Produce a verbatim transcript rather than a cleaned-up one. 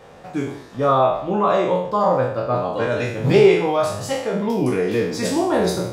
Ja mulla ei oo tarvetta katsoa. V H S sekä Blu-ray-levyjä. Siis mun mielestä